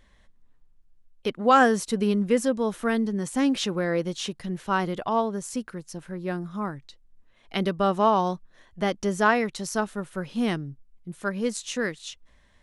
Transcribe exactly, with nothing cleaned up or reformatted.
It was to the invisible friend in the sanctuary that she confided all the secrets of her young heart, and above all, that desire to suffer for him and for his church